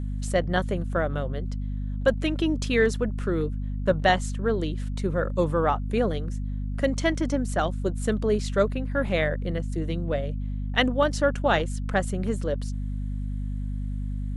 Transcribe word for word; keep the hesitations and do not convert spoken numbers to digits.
said nothing for a moment, but thinking tears would prove the best relief to her overwrought feelings, contented himself with simply stroking her hair in a soothing way, and once or twice pressing his lips